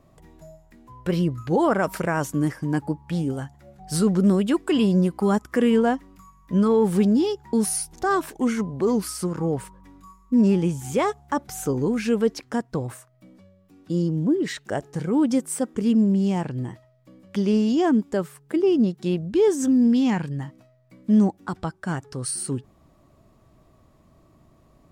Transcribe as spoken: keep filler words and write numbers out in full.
Приборов разных накупила, зубную клинику открыла, но в ней устав уж был суров. Нельзя обслуживать котов. И мышка трудится примерно, клиентов в клинике безмерно. Ну а пока то суть